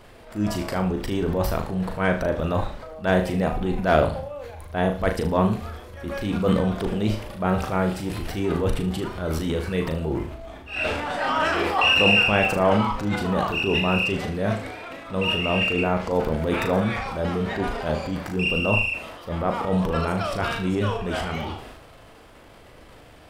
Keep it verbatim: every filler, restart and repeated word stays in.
cứ chỉ cam buổi thi rồi bỏ sao cũng khoai tại phần nó đây chỉ nẹp đuôi đào tại bạch chợ bón thì thi bên ông tụng đi ban khai chi thì thi rồi bỏ chung chiết à gì ở này đang mù công khoai còng cứ chỉ nẹp từตัวban chơi chỉ nẹp nông trường nông cây la co bằng bay còng đại miền cục tại pi kêu phần nóสำหรับองค์พระนางสักนี้ในชั้น